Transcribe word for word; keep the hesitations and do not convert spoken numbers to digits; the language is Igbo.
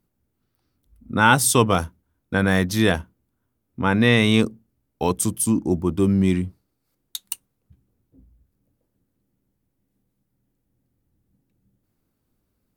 na-asọba na Naịjirịa ma na-enye ọtụtụ obodo mmiri.